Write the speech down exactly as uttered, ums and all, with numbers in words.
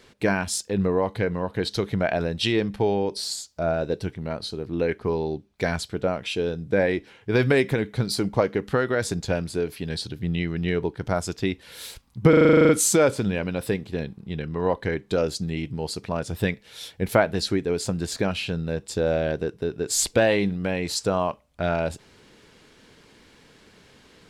gas in Morocco. Morocco's talking about L N G imports. Uh, they're talking about sort of local gas production. They they've made kind of some quite good progress in terms of, you know, sort of new renewable capacity. But certainly, I mean, I think, you know, you know, Morocco does need more supplies. I think, in fact, this week there was some discussion that uh, that, that that Spain may start uh,